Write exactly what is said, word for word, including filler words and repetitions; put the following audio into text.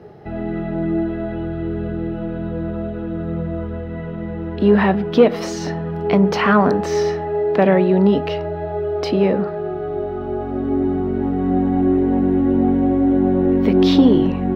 You have gifts and talents that are unique to you. The key